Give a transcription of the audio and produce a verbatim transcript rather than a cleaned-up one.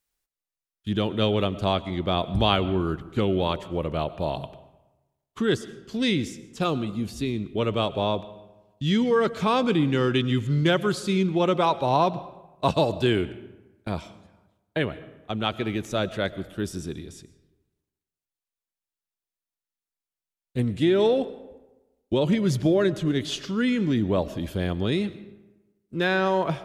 If you don't know what I'm talking about, my word, go watch What About Bob. Chris, please tell me you've seen What About Bob? You are a comedy nerd and you've never seen What About Bob? Oh, dude. Oh. Anyway, I'm not going to get sidetracked with Chris's idiocy. And Gil, well, he was born into an extremely wealthy family. Now,